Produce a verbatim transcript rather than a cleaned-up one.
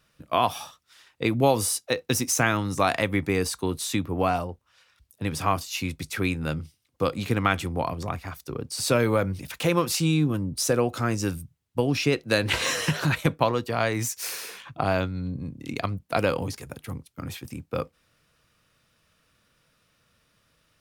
Oh, it was, as it sounds, like every beer scored super well, and it was hard to choose between them. But you can imagine what I was like afterwards. So um, if I came up to you and said all kinds of bullshit, then I apologise. Um, I'm, I don't always get that drunk, to be honest with you, but